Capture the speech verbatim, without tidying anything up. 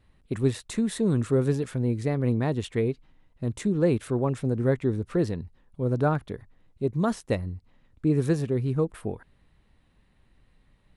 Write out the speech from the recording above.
It was too soon for a visit from the examining magistrate, and too late for one from the director of the prison, or the doctor. It must, then, be the visitor he hoped for.